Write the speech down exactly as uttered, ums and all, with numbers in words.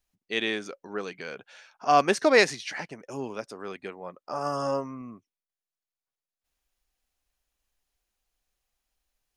It is really good. Uh, Miss Kobayashi's Dragon oh, that's a really good one. Um